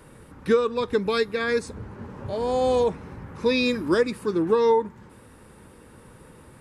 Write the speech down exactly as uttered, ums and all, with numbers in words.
Good looking bike, guys. All clean, ready for the road.